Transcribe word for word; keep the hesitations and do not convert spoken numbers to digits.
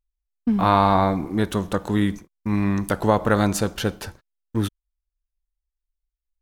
Hmm. A je to takový, mm, taková prevence před